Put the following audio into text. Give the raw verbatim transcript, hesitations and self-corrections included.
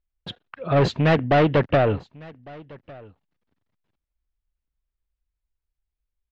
A snake by the tail.